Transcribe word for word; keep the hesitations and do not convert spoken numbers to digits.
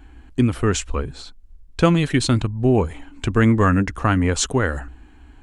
In the first place, tell me if you sent a boy to bring Bernard to Crimea Square.